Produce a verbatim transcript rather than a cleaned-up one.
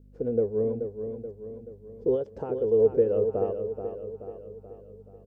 in the room. So let's talk a little bit about